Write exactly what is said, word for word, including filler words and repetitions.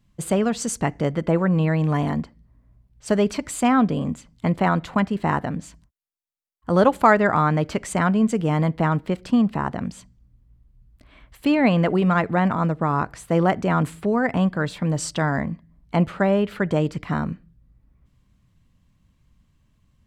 The sailors suspected that they were nearing land, so they took soundings and found twenty fathoms. A little farther on, they took soundings again and found fifteen fathoms. Fearing that we might run on the rocks, they let down four anchors from the stern and prayed for day to come.